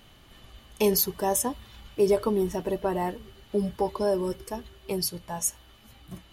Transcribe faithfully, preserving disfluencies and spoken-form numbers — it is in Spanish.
En su casa, ella comienza a preparar un poco de vodka en su taza.